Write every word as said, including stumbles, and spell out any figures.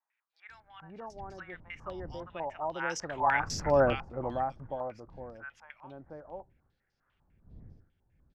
You don't want to just play your baseball all the way to the last chorus or the last bar of the chorus, and then say, oh.